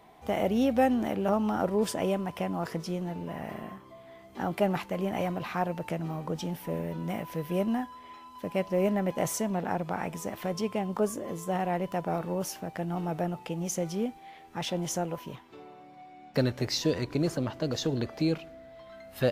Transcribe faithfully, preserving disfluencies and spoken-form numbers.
تقريبا اللي هم الروس ايام ما كانوا واخدين او كانوا محتلين ايام الحرب كانوا موجودين في في فيينا، فكانت فيينا متقسمه لاربع اجزاء، فدي كان جزء الظاهر عليه تبع الروس، فكانوا هم بنوا الكنيسه دي عشان يصلوا فيها. كانت الكنيسه محتاجه شغل كتير،